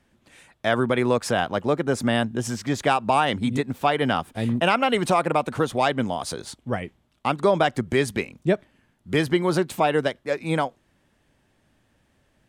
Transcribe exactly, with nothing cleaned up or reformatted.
everybody looks at. Like, look at this, man. This has just got by him. He didn't fight enough. And, and I'm not even talking about the Chris Weidman losses. Right. I'm going back to Bisping. Yep. Bisping was a fighter that, uh, you know,